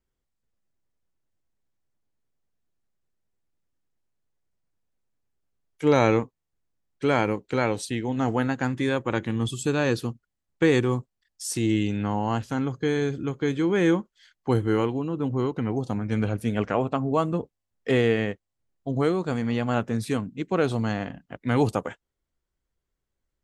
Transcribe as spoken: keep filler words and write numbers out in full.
Claro, claro, claro, sigo una buena cantidad para que no suceda eso, pero si no están los que, los que yo veo, pues veo algunos de un juego que me gusta, ¿me entiendes? Al fin y al cabo están jugando eh, un juego que a mí me llama la atención y por eso me, me gusta, pues.